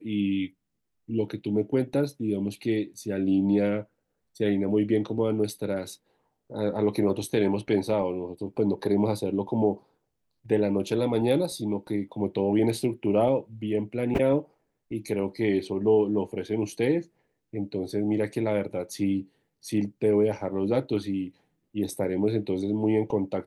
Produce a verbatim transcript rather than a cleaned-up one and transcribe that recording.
y lo que tú me cuentas, digamos que se alinea, se alinea muy bien como a nuestras, a, a lo que nosotros tenemos pensado. Nosotros pues no queremos hacerlo como de la noche a la mañana, sino que como todo bien estructurado, bien planeado, y creo que eso lo, lo ofrecen ustedes. Entonces, mira que la verdad sí, sí te voy a dejar los datos y, y estaremos entonces muy en contacto.